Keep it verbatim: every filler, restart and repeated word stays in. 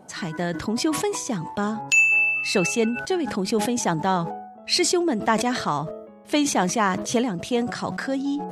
彩的同修分享吧。首先，这位同修分享到：师兄们大家好，分享下前两天考科一，